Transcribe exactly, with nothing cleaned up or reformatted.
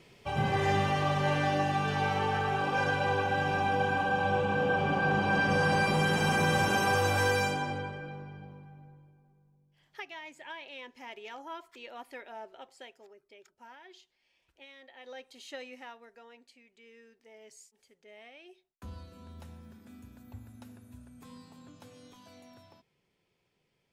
Hi guys, I am Patty Elhoff, the author of Upcycle with Decoupage, and I'd like to show you how we're going to do this today.